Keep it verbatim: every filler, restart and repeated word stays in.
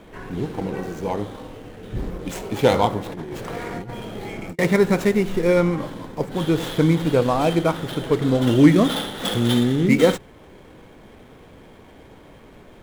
So kann man also sagen. Ist, ist ja erwartungsgemäß. Ja, ich hatte tatsächlich ähm, aufgrund des Termins mit der Wahl gedacht, es wird heute Morgen ruhiger. Mhm. Die erste